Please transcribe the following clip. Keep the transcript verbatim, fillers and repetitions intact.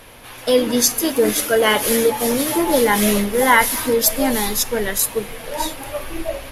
El Distrito Escolar Independiente de La Mille Lacs gestiona escuelas públicas.